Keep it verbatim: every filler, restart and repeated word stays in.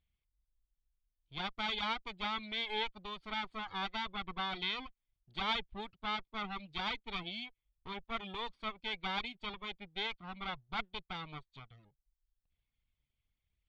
यातायात जाम में एक दूसरा से आगा बढ़बा लेल जाय फुटपाथ पर हम जाइत रही, ओहि पर लोग सबके गाड़ी चलबैत देख हमरा बड्ड तामस चढ़ल।